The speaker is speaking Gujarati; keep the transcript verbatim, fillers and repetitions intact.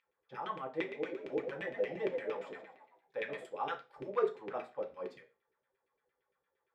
ચા માટે કોઈ ઓટ અને દહીંને ભેળવશે તેનો સ્વાદ ખૂબ જ ઘૃણાસ્પદ હોય છે.